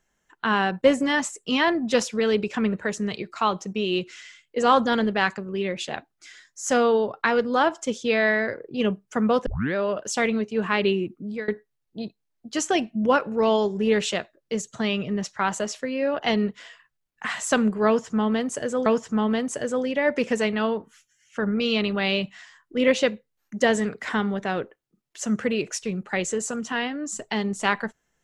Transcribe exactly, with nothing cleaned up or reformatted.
uh, business and just really becoming the person that you're called to be is all done on the back of leadership. So I would love to hear, you know, from both of you, starting with you, Heidi, your just like what role leadership is playing in this process for you, and some growth moments as a growth moments as a leader, because I know for me anyway, leadership doesn't come without some pretty extreme prices sometimes and sacrifice